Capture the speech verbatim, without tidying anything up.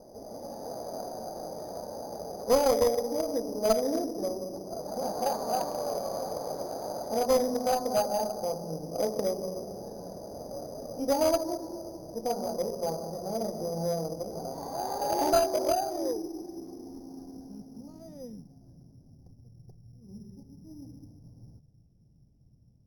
Well, they were thinking of never used them. Nobody even talked about basketball teams. Okay. See the houses? We're talking about baseball, because the man is doing well in baseball. How about the Braves?